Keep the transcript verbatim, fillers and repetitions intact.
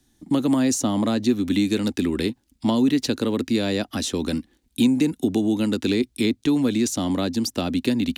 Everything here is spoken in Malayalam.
ാത്മകമായ സാമ്രാജ്യ വിപുലീകരണത്തിലൂടെ മൗര്യ ചക്രവർത്തിയായ അശോകൻ ഇന്ത്യൻ ഉപഭൂഖണ്ഡത്തിലെ ഏറ്റവും വലിയ സാമ്രാജ്യം സ്ഥാപിക്കാനിരിക്കുകയായിരുന്നു.